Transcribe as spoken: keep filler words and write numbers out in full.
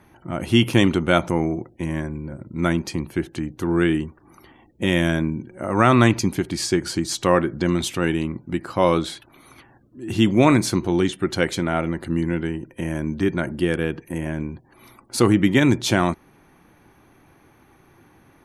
Uh, he came to Bethel in nineteen fifty-three, and around nineteen fifty-six he started demonstrating because he wanted some police protection out in the community and did not get it, and so he began to challenge